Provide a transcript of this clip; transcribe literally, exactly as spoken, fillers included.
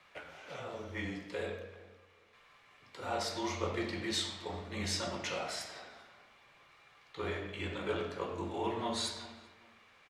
Vidite, ta služba biti biskupom nije samo čast. To je jedna velika odgovornost